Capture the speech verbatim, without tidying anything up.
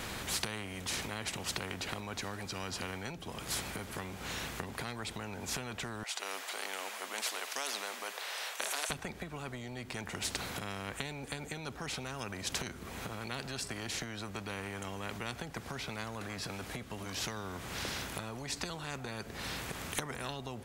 stage, national stage, how much Arkansas has had an influence from from congressmen and senators to, you know, eventually a president. But I think people have a unique interest, uh, and, and in the personalities too, uh, not just the issues of the day and all that, but I think the personalities and the people who serve. Uh, we still have that, every, although